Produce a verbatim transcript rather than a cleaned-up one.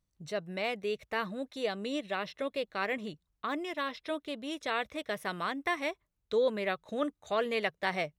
जब मैं देखता हूँ कि अमीर राष्ट्रों के कारण ही अन्य राष्ट्रों के बीच आर्थिक असमानता है तो मेरा ख़ून खौलने लगता है।